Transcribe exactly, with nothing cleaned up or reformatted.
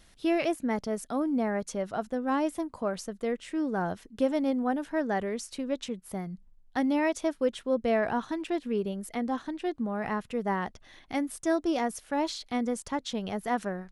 Here is Meta's own narrative of the rise and course of their true love, given in one of her letters to Richardson, a narrative which will bear a hundred readings and a hundred more after that, and still be as fresh and as touching as ever.